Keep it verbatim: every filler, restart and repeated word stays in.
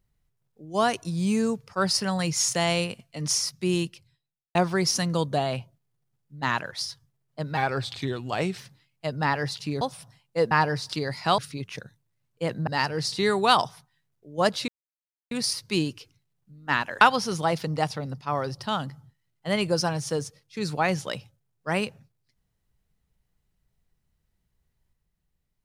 what you personally say and speak every single day matters. It matters to your life. It matters to your health. It matters to your health future. It matters to your wealth. What you, you speak matters. The Bible says life and death are in the power of the tongue. And then he goes on and says, choose wisely, right?